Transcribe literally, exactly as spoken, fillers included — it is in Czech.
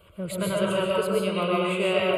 My už jsme na začátku zmiňovali, že